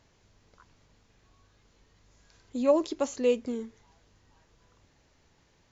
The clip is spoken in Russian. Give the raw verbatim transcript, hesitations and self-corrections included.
елки последние